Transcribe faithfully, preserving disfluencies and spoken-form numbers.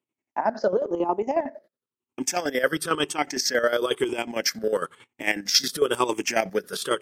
Absolutely. I'll be there. I'm telling you, every time I talk to Sarah, I like her that much more. And she's doing a hell of a job with the Star